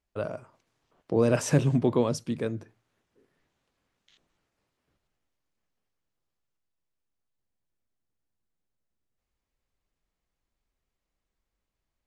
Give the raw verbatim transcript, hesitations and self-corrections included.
para poder hacerlo un poco más picante.